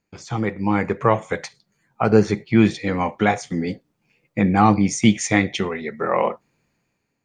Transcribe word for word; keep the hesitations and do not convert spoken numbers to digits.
Some admired the prophet, others accused him of blasphemy, and now he seeks sanctuary abroad.